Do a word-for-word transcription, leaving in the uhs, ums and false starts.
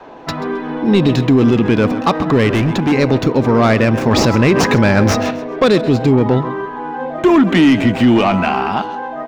Needed to do a little bit of upgrading to be able to override M four seventy-eight's commands, but it was doable. Don't be Kikiwana.